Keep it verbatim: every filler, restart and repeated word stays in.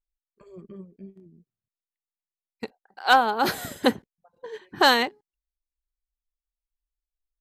うんうんうん。ああ、はい。